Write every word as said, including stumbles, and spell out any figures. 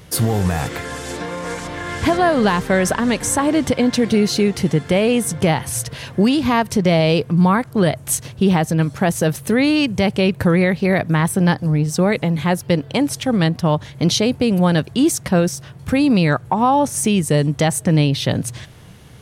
Swomac. Hello, Laughers. I'm excited to introduce you to today's guest. We have today Mark Litz. He has an impressive three-decade career here at Massanutten Resort and has been instrumental in shaping one of East Coast's premier all-season destinations.